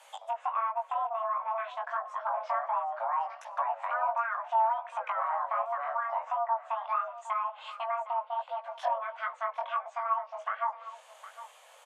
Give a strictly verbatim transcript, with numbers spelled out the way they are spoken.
This, uh, the family were at the National Concert Hall in Cheltenham. Great, great venue. Sold out a few weeks ago. There's only one single seat left, so it might be a few people queuing up outside for cancellations, but hopefully